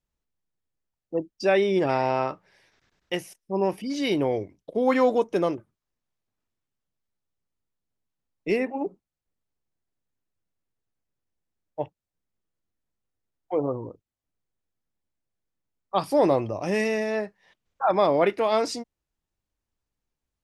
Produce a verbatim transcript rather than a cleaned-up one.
めっちゃいいな。え、そのフィジーの公用語って何だ？英語？あ、はいはいはい。あ、そうなんだ。へえ。あ、まあ、割と安心。